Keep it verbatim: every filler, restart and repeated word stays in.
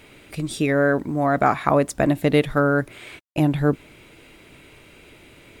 You can hear more about how it's benefited her and her